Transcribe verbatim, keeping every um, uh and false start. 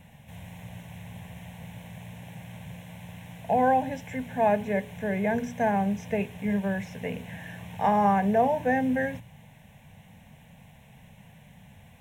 Oral History Project for Youngstown State University on November